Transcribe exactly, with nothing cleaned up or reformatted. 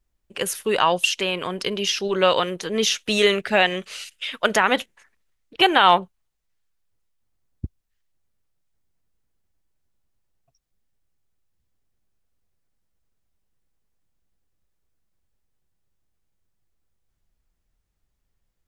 ist früh aufstehen und in die Schule und nicht spielen können. Und damit, genau.